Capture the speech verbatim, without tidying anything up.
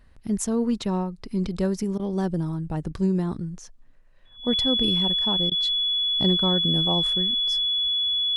And so we jogged into dozy little Lebanon by the Blue Mountains, where Toby had a cottage and a garden of all fruits.